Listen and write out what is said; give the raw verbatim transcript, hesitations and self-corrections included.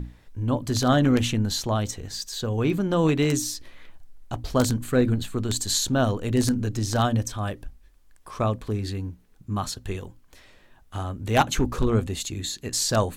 not designerish in the slightest. So even though it is a pleasant fragrance for others to smell, it isn't the designer type, crowd-pleasing mass appeal. Um, the actual colour of this juice itself